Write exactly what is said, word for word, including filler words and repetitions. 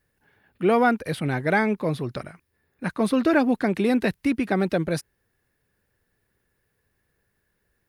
Globant es una gran consultora. Las consultoras buscan clientes típicamente empresariales